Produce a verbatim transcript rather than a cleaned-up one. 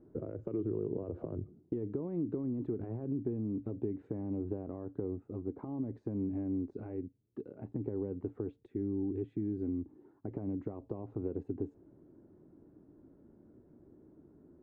I thought it was really a lot of fun. Yeah, going going into it, I hadn't been a big fan of that arc of, of the comics, and, and I, I think I read the first two issues, and I kind of dropped off of it. I said, this